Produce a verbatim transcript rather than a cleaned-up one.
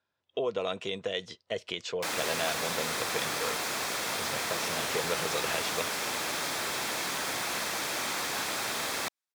oldalanként egy, egy-két sort kellene elmondani a könyvből. Ez meg persze nem fér be az adásba.